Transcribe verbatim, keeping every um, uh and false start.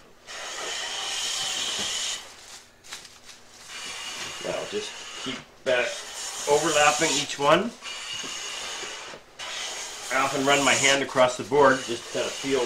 Now just keep uh, overlapping each one. I often run my hand across the board, just kind of feel